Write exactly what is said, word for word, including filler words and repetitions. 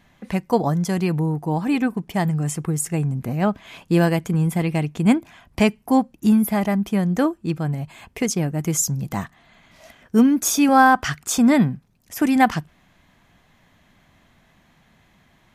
배꼽 언저리에 모으고 허리를 굽혀하는 것을 볼 수가 있는데요. 이와 같은 인사를 가리키는 배꼽 인사란 표현도 이번에 표제어가 됐습니다. 음치와 박치는 소리나 박